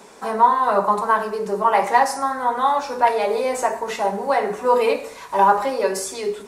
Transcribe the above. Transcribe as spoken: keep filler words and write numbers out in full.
Vraiment, euh, quand on arrivait devant la classe, non, non, non, je veux pas y aller, elle s'accrochait à nous, elle pleurait. Alors après, il y a aussi euh, toute